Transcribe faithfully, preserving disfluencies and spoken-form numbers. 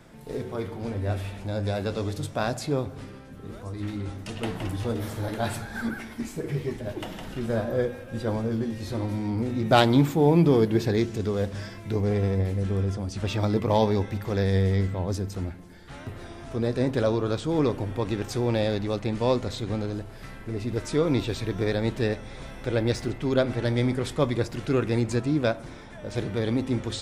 E poi il comune gli ha, gli ha dato questo spazio e poi, e poi i visualisti, ragazzi, eh, diciamo, ci sono un, i bagni in fondo e due salette dove, dove, dove insomma, si facevano le prove o piccole cose, insomma. Fondamentalmente lavoro da solo, con poche persone di volta in volta a seconda delle, delle situazioni, cioè sarebbe veramente, per la mia struttura, per la mia microscopica struttura organizzativa, sarebbe veramente impossibile